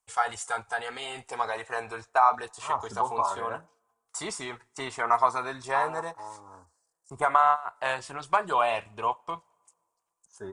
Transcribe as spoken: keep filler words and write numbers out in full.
file istantaneamente, magari prendo il tablet, c'è Ah, si questa può funzione. fare? Sì, sì, sì, c'è una cosa del genere. Ah, Si chiama, eh, se non sbaglio, AirDrop. sì.